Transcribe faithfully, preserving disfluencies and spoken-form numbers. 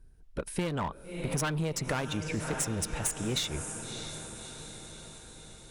But fear not, because I'm here to guide you through fixing this pesky issue.